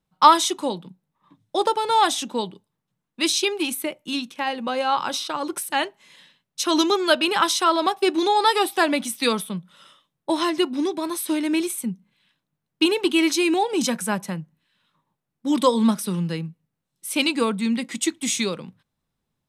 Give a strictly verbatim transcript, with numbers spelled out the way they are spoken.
Aşık oldum. O da bana aşık oldu. Ve şimdi ise ilkel, bayağı aşağılık sen çalımınla beni aşağılamak ve bunu ona göstermek istiyorsun. O halde bunu bana söylemelisin. Benim bir geleceğim olmayacak zaten. Burada olmak zorundayım. Seni gördüğümde küçük düşüyorum.